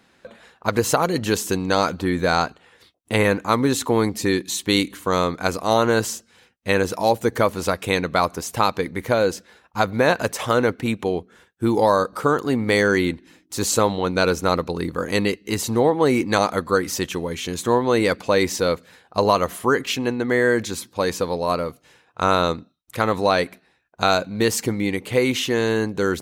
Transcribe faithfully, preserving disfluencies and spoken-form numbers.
I've decided just to not do that, and I'm just going to speak from as honest and as off the cuff as I can about this topic, because I've met a ton of people who are currently married to someone that is not a believer, and it, it's normally not a great situation. It's normally a place of a lot of friction in the marriage. It's a place of a lot of um, kind of like uh, miscommunication. There's